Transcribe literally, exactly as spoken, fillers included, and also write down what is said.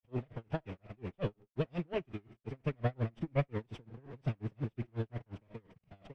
What I'm going to do is I'm going to take my what I'm shooting back there. Just from the time I'm speaking to those rappers back there.